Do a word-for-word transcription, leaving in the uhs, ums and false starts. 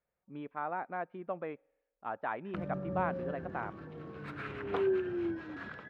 มีภาระหน้าที่ต้องไปจ่ายหนี้ให้กับที่บ้านหรืออะไรก็ตาม